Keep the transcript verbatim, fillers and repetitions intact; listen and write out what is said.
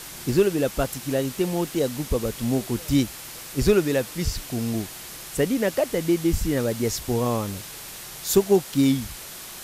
Ils ont la particularité monter à groupe à Batumo côté. Ils ont la plus Congo. Ça dit na kata D D C na ba diaspora wana. Soko kei